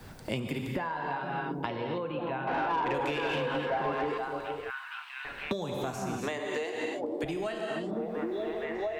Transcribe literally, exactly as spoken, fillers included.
encriptada, alegórica, pero que muy fácilmente, pero igual